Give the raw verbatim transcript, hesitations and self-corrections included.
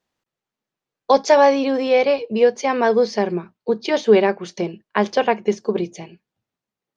Hotza badirudi ere, bihotzean badu xarma, utziozue erakusten, altxorrak deskubritzen.